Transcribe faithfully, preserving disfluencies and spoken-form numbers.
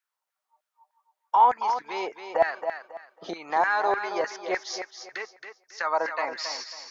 On his way there, he narrowly escapes death several times.